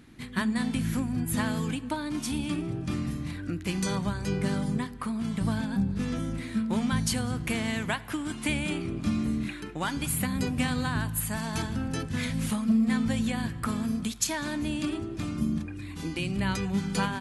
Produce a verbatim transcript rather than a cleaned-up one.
Anandifunza ulipanji mtima wanga unakondwa umachokera kute wandisangalatsa phone number yako ndichani ndinamupa